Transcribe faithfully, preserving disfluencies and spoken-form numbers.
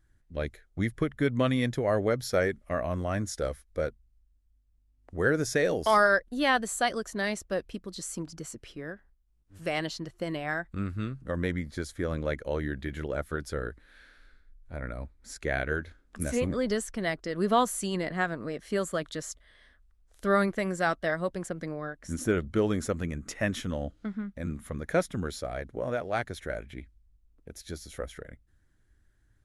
Like, we've put good money into our website, our online stuff, but where are the sales? Or, yeah, the site looks nice, but people just seem to disappear, vanish into thin air. Mm-hmm. Or maybe just feeling like all your digital efforts are, I don't know, scattered. Faintly disconnected. We've all seen it, haven't we? It feels like just throwing things out there, hoping something works. Instead of building something intentional, mm-hmm. and from the customer side, well, that lack of strategy, it's just as frustrating.